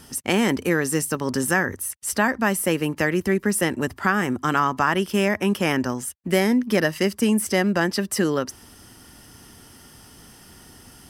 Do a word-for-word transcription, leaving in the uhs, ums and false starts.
and irresistible desserts. Start by saving thirty-three percent with Prime on all body care and candles. Then get a fifteen-stem bunch of tulips